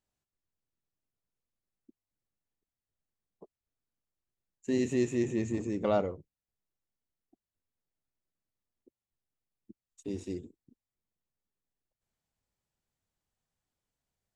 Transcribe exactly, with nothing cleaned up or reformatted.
Sí, sí, sí, sí, sí, sí, claro. Sí, sí.